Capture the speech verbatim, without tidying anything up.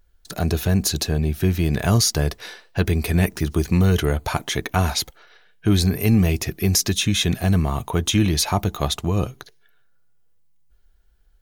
and defence attorney Vivian Elstead had been connected with murderer Patrick Asp, who was an inmate at Institution Enemark where Julius Haberkost worked.